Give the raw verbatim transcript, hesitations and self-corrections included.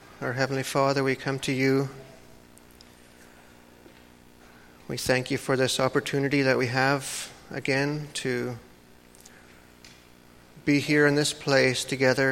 Our Heavenly Father, we come to you. We thank you for this opportunity that we have again to be here in this place together